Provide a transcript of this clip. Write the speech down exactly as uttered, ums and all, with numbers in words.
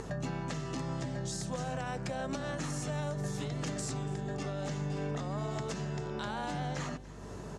Just what I got myself into, but all I